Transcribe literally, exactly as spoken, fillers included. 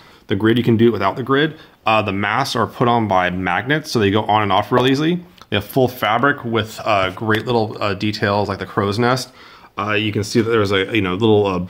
The grid, you can do it without the grid. Uh, the masks are put on by magnets, so they go on and off real easily. They have full fabric with uh, great little uh, details like the crow's nest. Uh, you can see that there's a you know little uh,